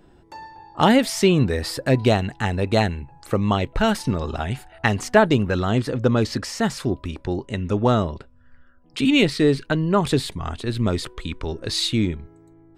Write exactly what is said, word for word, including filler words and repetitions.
I have seen this again and again, from my personal life and studying the lives of the most successful people in the world. Geniuses are not as smart as most people assume.